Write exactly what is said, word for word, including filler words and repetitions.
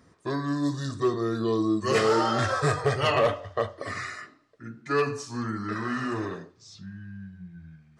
Non esistono le cose serie. Che cazzo ridi, coglione? Sì.